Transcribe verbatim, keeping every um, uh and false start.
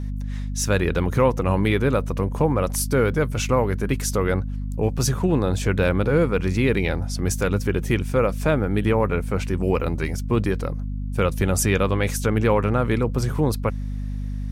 Sverigedemokraterna har meddelat att de kommer att stödja förslaget i riksdagen och oppositionen kör därmed över regeringen som istället ville tillföra fem miljarder först i vårändringsbudgeten. För att finansiera de extra miljarderna vill oppositionspartiet